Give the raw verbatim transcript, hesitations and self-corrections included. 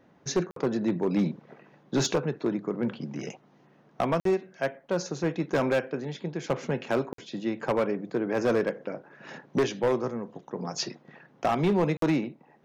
জুসের কথা যদি বলি, জুসটা আপনি তৈরি করবেন কি দিয়ে? আমাদের একটা সোসাইটিতে আমরা একটা জিনিস কিন্তু সবসময় খেয়াল করছি যে খাবারের ভিতরে ভেজালের একটা বেশ বড় ধরনের উপক্রম আছে। তা আমি মনে করি